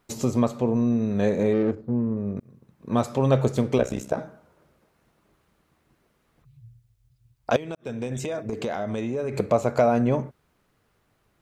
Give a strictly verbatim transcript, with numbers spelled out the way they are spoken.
esto es más por un, eh, eh, un- más por una cuestión clasista. Hay una tendencia de que a medida de que pasa cada año,